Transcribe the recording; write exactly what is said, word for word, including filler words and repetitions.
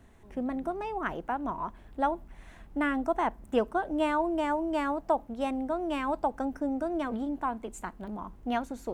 คือมันก็ไม่ไหวป้าหมอแล้วนางก็แบบเดี๋ยวก็แง้วแง้วแง้วตกเย็นก็แง้วตกกลางคืนก็แง้วยิ่งตอนติดสัตว์นะหมอแง้วสุ